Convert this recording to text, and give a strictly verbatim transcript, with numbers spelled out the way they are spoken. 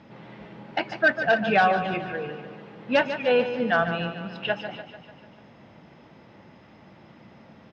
Experts of geology agree. Yesterday's tsunami was just a